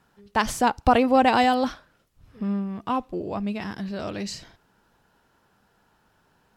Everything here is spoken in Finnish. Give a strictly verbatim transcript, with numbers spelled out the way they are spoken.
tässä parin vuoden ajalla? Mm, apua, mikähän se olisi?